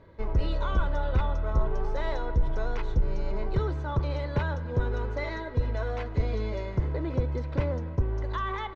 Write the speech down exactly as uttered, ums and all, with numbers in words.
We on a long road to self-destruction. You was so in love, you weren't gonna tell me nothing. Let me get this clear, cause I had